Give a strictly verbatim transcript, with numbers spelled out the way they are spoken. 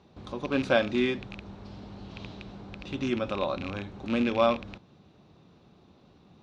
เขาก็เป็นแฟนที่ที่ดีมาตลอดนะเว้ยกูไม่นึกว่า